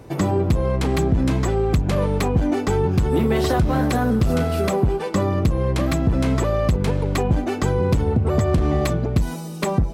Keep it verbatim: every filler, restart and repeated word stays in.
Nimeshapata mchuchu.